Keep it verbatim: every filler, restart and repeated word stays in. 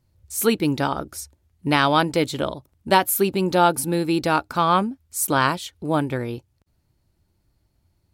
Sleeping Dogs, now on digital. That's sleepingdogsmovie.com slash Wondery.